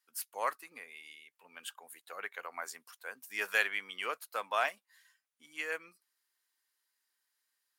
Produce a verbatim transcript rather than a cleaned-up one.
de Sporting, e pelo menos com vitória, que era o mais importante. Dia derby minhoto também. E, um,